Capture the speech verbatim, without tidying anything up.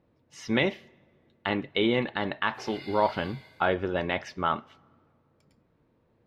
Smith, and Ian and Axl Rotten over the next month.